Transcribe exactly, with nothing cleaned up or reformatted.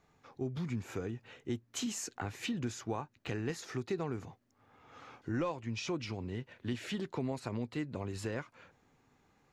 au bout d'une feuille et tisse un fil de soie qu'elle laisse flotter dans le vent. Lors d'une chaude journée, les fils commencent à monter dans les airs